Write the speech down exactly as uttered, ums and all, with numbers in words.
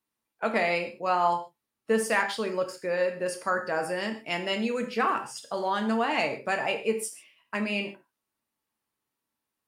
Okay, well, this actually looks good, this part doesn't, and then you adjust along the way. But I it's I mean